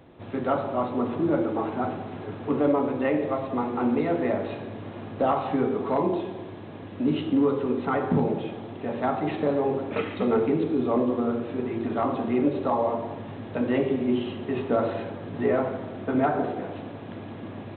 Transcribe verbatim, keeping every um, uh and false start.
für das, was man früher gemacht hat. Und wenn man bedenkt, was man an Mehrwert dafür bekommt, nicht nur zum Zeitpunkt der Fertigstellung, sondern insbesondere für die gesamte Lebensdauer, dann denke ich, ist das sehr bemerkenswert.